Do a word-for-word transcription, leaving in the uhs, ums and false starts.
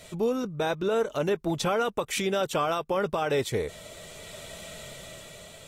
બુલ, બેબલર અને પૂંછાળા પક્ષીના ચાળા પણ પાડે છે.